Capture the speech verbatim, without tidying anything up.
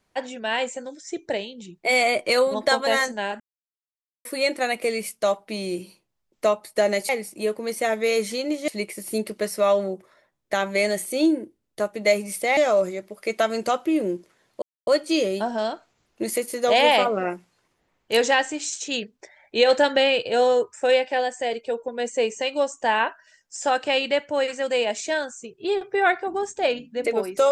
demais, você não se prende. É, eu Não tava acontece na. nada. Fui entrar naqueles top. Tops da Netflix e eu comecei a ver Gine de Netflix, assim, que o pessoal tá vendo assim, top dez de série, Geórgia, porque tava em top um. Odiei. Aham. Não sei se você já ouviu É, falar. eu já assisti. E eu também, eu foi aquela série que eu comecei sem gostar, só que aí depois eu dei a chance e o pior que eu gostei Você depois. gostou?